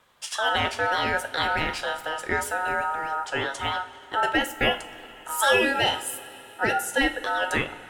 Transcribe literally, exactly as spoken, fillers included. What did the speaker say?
So naturally, there's ambitious, there's irresolute, and the best bit, so best. Great step in the day.